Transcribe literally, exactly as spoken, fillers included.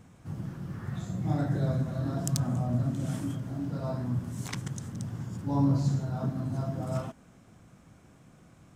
سبحانك لا علم لنا إلا ما علمتنا إنك أنت العليم الحكيم. اللهم